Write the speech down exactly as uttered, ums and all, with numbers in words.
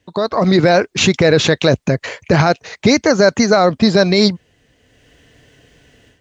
amivel sikeresek lettek. Tehát kétezer-tizenhárom tizennégy